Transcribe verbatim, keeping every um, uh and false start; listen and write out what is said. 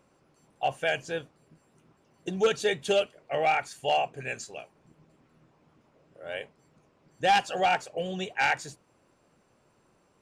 offensive in which they took Iraq's Fall Peninsula. Right? That's Iraq's only access